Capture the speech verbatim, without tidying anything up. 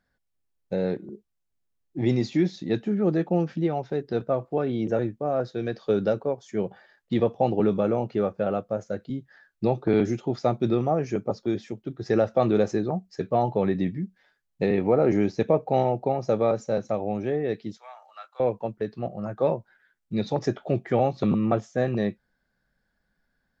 Euh, Vinicius, il y a toujours des conflits en fait. Parfois, ils n'arrivent pas à se mettre d'accord sur qui va prendre le ballon, qui va faire la passe à qui. Donc, euh, je trouve ça un peu dommage parce que surtout que c'est la fin de la saison, c'est pas encore les débuts. Et voilà, je ne sais pas quand, quand ça va ça- s'arranger, qu'ils soient en accord, complètement en accord. Une sorte de cette concurrence malsaine